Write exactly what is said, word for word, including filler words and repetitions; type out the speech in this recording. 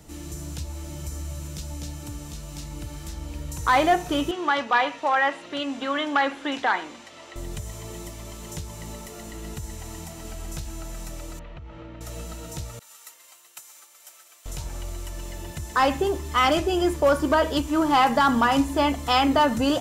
I love taking my bike for a spin during my free time. I think anything is possible if you have the mindset and the will